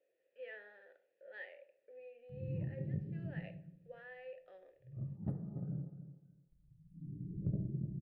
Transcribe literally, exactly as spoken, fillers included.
Yeah, like really, I just feel like why um